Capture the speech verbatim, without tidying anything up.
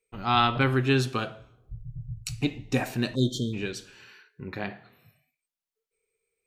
uh, beverages, but it definitely changes. Okay.